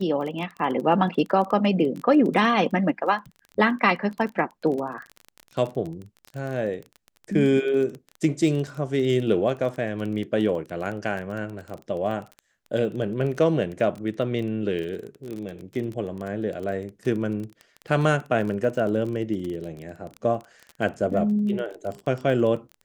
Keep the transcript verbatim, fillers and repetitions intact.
เดียวอะไรเงี้ยค่ะหรือว่าบางทีก็ก็ไม่ดื่มก็อยู่ได้มันเหมือนกับว่าร่างกายค่อยๆปรับตัวครับผมใช่อืคือมจริงๆคาเฟอีนหรือว่ากาแฟมันมีประโยชน์กับร่างกายมากนะครับแต่ว่าเออเหมือนมันก็เหมือนกับวิตามินหรือเหมือนกินผลไม้หรืออะไร คือมันถ้ามากไปมันก็จะเริ่มไม่ดีอะไรเงี้ยครับก็อาจจะอืแบบพี่หน่อยมอาจจะค่อยๆลด